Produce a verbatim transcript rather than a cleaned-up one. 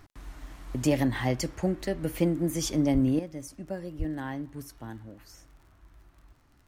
Deren Haltepunkte befinden sich in der Nähe des überregionalen Busbahnhofs.